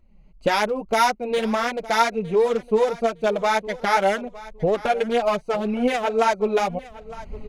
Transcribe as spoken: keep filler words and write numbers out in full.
चारूकात निर्माण काज जोर शोर सँ चलबाक कारण होटल में असहनीय हल्ला गुल्ला भ